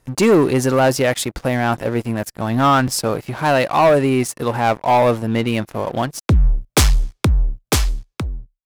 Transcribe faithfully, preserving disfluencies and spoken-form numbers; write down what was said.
do is it allows you to actually play around with everything that's going on. So if you highlight all of these, it'll have all of the MIDI info at once.